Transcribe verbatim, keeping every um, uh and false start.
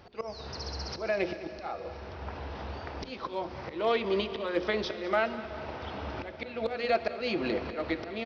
fueran ejecutados. Dijo el hoy ministro de Defensa alemán que aquel lugar era terrible, pero que también